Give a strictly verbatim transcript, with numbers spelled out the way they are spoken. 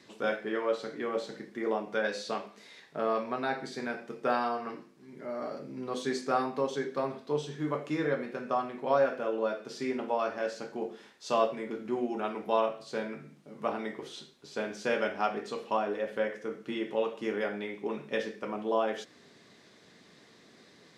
Ehkä joissakin, joissakin tilanteissa. Mä näkisin, että tää on, no siis tää on tosi, tää on tosi hyvä kirja, miten tää on niinku ajatellut, että siinä vaiheessa kun sä oot niinku duunannut sen vähän niinku sen Seven Habits of Highly Effective People -kirjan niinku esittämän life